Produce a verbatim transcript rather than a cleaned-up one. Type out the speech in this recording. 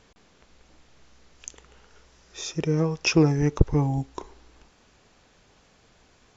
сериал человек паук